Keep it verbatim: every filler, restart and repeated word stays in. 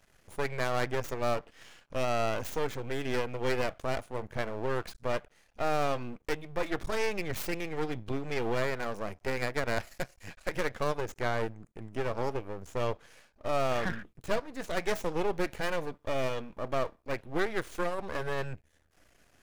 thing now, I guess, about uh, social media and the way that platform kind of works. But um, and you, but your playing and your singing really blew me away, and I was like, dang, I gotta I gotta call this guy and, and get a hold of him. So um, tell me just, I guess, a little bit kind of um, about like where you're from, and then